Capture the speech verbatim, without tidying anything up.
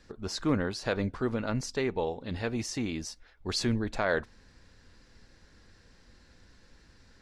The schooners, having proven unstable in heavy seas, were soon retired.